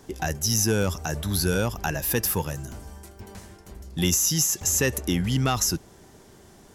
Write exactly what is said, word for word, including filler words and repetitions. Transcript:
à dix heures à douze heures à la fête foraine. Les six, sept et huit mars